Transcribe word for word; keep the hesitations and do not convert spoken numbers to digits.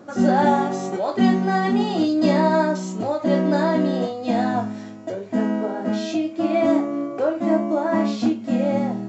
Глаза смотрят на меня, смотрят на меня, только по щеке, только по щеке.